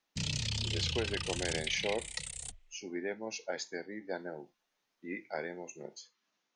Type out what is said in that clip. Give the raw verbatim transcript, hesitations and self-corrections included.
Después de comer en Shore, subiremos a Esterri d'Àneu y haremos noche.